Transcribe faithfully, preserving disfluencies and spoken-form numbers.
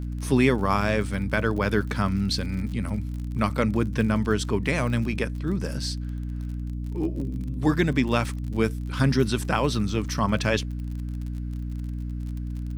fully arrive and better weather comes and, you know, knock on wood, the numbers go down and we get through this, we're going to be left with hundreds of thousands of traumatized